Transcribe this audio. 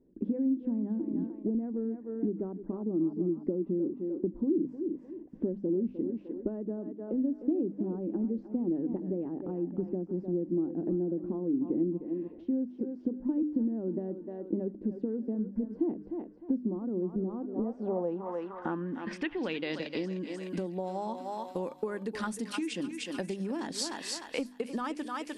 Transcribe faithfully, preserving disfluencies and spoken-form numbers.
Here in China, whenever you've got problems, you go to the police for a solution. But uh, in the States, I understand it. That day I, I discussed this with my, uh, another colleague, and she was surprised to know that, you know, to serve and protect, this motto is not necessarily um, stipulated in, in the law or, or the Constitution of the U S If, if neither, neither